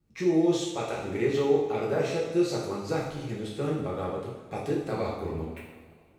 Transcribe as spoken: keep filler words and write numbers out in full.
چھُ اوس پتہٕ انگریزو ارداہ شیتھ تہٕ ستونزاہ کہِ ہندوستٲنۍ بغاوتہٕ پتہٕ تباہ کوٚرمُت۔